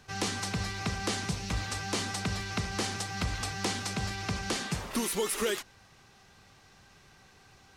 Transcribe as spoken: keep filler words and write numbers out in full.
Two smokes crack.